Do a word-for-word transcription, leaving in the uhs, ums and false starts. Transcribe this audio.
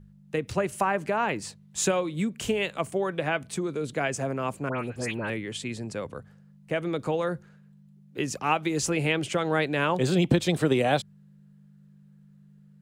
they play five guys. So you can't afford to have two of those guys have an off night on the same night your season's over. Kevin McCullough is obviously hamstrung right now. Isn't he pitching for the Astros?